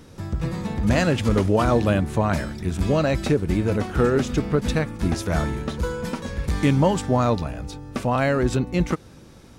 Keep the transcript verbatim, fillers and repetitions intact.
Management of wildland fire is one activity that occurs to protect these values. In most wildlands, fire is an integral